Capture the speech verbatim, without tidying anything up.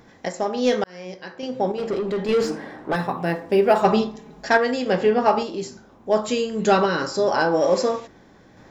as for me my I think for me to introduce my my favourite hobby currently my favourite hobby is watching drama so I will also